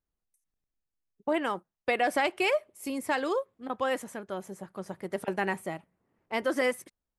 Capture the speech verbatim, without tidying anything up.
Bueno, pero ¿sabes qué? Sin salud no puedes hacer todas esas cosas que te faltan hacer. Entonces,